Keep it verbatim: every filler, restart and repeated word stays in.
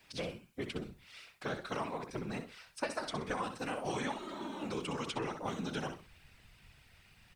이제 요즘 그, 그런 거기 때문에 사실상 정병한테는 어용 노조로 전락, 어용 노조랑